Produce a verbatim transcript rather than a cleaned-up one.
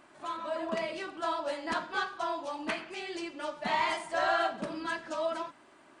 But the way you're blowing up my phone won't make me leave no faster. Put my coat on.